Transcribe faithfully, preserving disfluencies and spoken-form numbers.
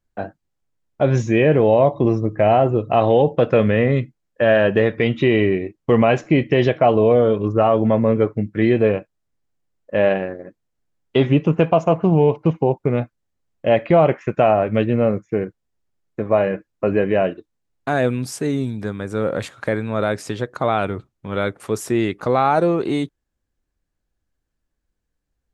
A viseira, o óculos, no caso, a roupa também. É, de repente, por mais que esteja calor, usar alguma manga comprida, evita você passar sufoco, sufoco, né? É, que hora que você tá imaginando que você, você vai fazer a viagem? Ah, eu não sei ainda, mas eu acho que eu quero ir num horário que seja claro. Um horário que fosse claro e